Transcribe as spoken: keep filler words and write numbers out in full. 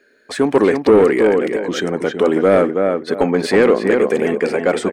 Por la historia y las discusiones de actualidad, se convencieron de que tenían que sacar su